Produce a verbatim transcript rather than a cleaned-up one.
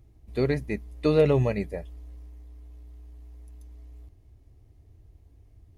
sectores de toda la humanidad.